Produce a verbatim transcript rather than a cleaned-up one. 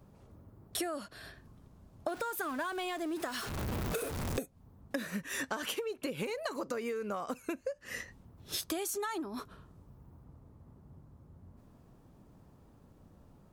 今日お父さんをラーメン屋で見た。あけみって変なこと言うの。否定しないの？